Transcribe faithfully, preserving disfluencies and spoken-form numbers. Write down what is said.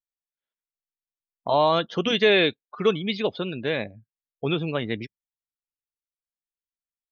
아 저도 이제 그런 이미지가 없었는데 어느 순간 이제 미